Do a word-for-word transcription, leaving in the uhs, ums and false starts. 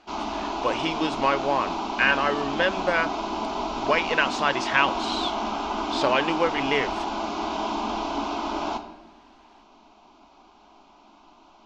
but he was my one. And I remember waiting outside his house, so I knew where he lived.